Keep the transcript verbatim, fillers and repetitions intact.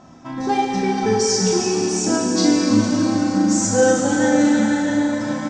Played through the streets of Jerusalem.